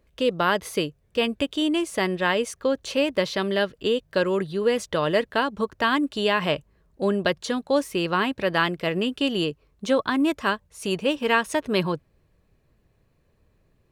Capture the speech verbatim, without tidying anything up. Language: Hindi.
के बाद से केंटकी ने सनराइज़ को छह दशमलव एक करोड़ यूएस डॉलर का भुगतान किया है, उन बच्चों को सेवाएँ प्रदान करने के लिए जो अन्यथा सीधे हिरासत में होते।